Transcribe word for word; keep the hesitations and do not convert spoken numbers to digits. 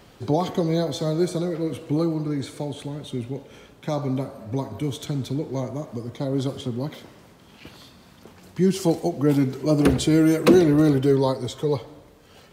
Black on the outside of this. I know it looks blue under these false lights, so it's what carbon black does tend to look like that, but the car is actually black. Beautiful upgraded leather interior. Really, really do like this colour.